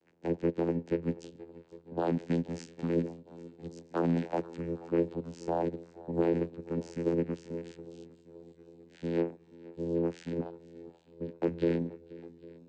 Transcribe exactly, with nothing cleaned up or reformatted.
Ethical integrity. Mindful discipline. It's only actually fair to decide whether to consider negotiation. Here, we will see it again.